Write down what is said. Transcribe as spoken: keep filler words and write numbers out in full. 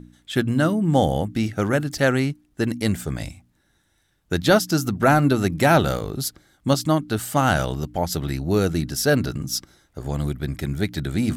should no more be hereditary than infamy, that just as the brand of the gallows must not defile the possibly worthy descendants of one who had been convicted of evil,